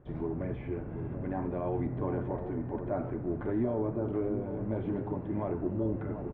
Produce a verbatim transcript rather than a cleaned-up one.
Singolo match, veniamo da una vittoria forte e importante con Craiova, per emergere e continuare comunque